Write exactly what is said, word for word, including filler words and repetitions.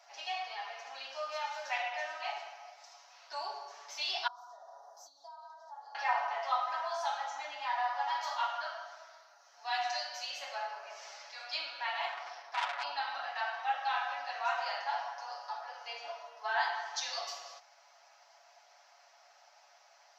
ठीक है, तो यहाँ पे थ्रू लिखोगे, आप लोग राइट करोगे टू थ्री सीधा क्या होता है, तो आप लोग को समझ में नहीं आ रहा होगा ना, तो आप लोग वन टू थ्री से बनोगे, क्योंकि मैंने काउंटिंग नंबर नंबर काउंटिंग करवा दिया था, तो आप लोग देख लो वन टू